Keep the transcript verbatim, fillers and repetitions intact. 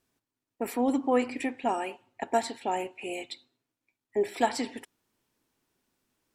Before the boy could reply, a butterfly appeared and fluttered between